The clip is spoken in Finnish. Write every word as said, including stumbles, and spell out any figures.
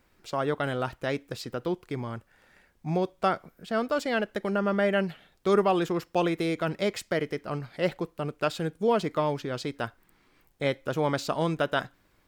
saa jokainen lähteä itse sitä tutkimaan. Mutta se on tosiaan, että kun nämä meidän turvallisuuspolitiikan ekspertit on hehkuttanut tässä nyt vuosikausia sitä, että Suomessa on tätä